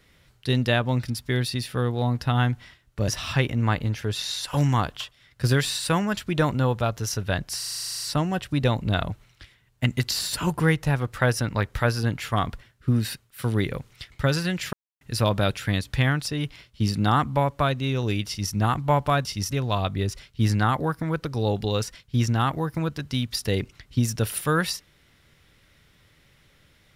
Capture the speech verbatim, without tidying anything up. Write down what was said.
Didn't dabble in conspiracies for a long time, but it's heightened my interest so much because there's so much we don't know about this event, so much we don't know. And it's so great to have a president like President Trump who's for real. President Trump is all about transparency. He's not bought by the elites. He's not bought by he's the lobbyists. He's not working with the globalists. He's not working with the deep state. He's the first